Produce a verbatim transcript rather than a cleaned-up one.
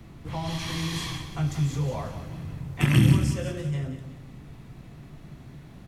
palm trees unto Zoar. And the Lord said unto him,